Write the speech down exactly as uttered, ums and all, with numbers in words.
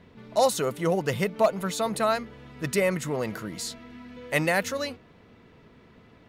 Also, if you hold the hit button for some time, the damage will increase. And naturally,